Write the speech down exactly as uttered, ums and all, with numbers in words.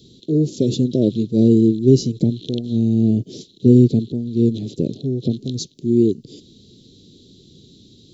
old-fashioned type of people. Raised in kampung, uh, play kampung game, have that whole kampung spirit.